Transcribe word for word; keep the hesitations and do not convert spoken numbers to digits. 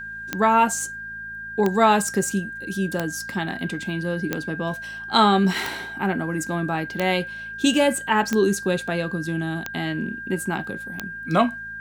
Ross, or Russ, because he, he does kind of interchange those. He goes by both. Um, I don't know what he's going by today. He gets absolutely squished by Yokozuna, and it's not good for him. No.